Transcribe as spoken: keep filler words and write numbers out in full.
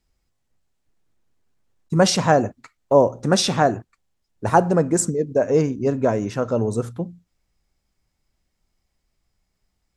تمشي حالك، اه تمشي حالك لحد ما الجسم يبدأ ايه، يرجع يشغل وظيفته.